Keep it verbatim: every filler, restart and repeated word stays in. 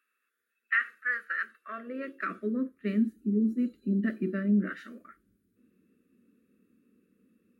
At present, only a couple of trains use it in the evening rush hour.